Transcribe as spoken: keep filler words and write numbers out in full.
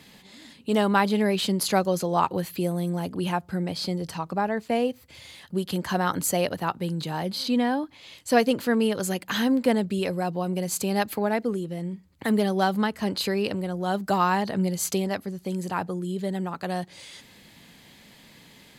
You know, my generation struggles a lot with feeling like we have permission to talk about our faith. We can come out and say it without being judged, you know? So I think for me, it was like, I'm going to be a rebel. I'm going to stand up for what I believe in. I'm going to love my country. I'm going to love God. I'm going to stand up for the things that I believe in. I'm not going to